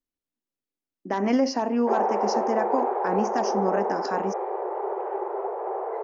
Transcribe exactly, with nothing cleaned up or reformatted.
Danele Sarriugartek esaterako, aniztasun horretan jarri zen.